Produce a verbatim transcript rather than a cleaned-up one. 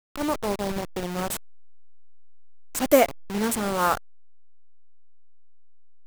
この動画になっています。さて、皆さんは